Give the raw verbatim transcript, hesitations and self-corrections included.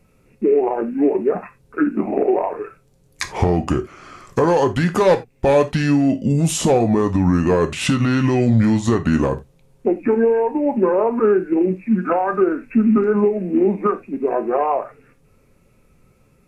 ပေါ်လာပြီးတော့ညာအဲ့ဒီလိုပါပဲဟုတ်ကဲ့အဲ့တော့အဓိကပါတီကိုဦးဆောင်မဲ့သူတွေကရှစ်လေးလုံးမျိုးဆက်တွေလားကျွန်တော်တို့နားလေယုံကြည်ထားတဲ့ရှစ်လေးလုံးမျိုးဆက်တွေက